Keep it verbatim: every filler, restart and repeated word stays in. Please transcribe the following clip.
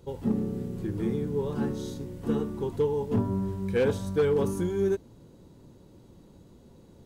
君を愛したこと決して忘れ